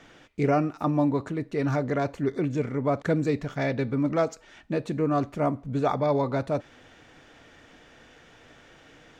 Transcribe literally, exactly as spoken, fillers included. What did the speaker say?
ኢራን ኣብ መንጎ ክልቲአን ሃገራት ልዑል ዝርባት ከም ዘይተኻየደ ብምግላጽ ነቲ ዶናልድ ትራምፕ ብዛዕባ ዋጋታት